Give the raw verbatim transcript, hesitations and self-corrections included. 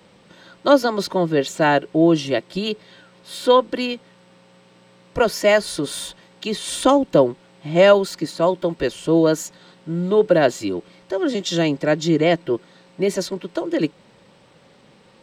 Nós vamos conversar hoje aqui sobre processos que soltam réus, que soltam pessoas no Brasil. Então a gente já entrar direto nesse assunto tão delicado.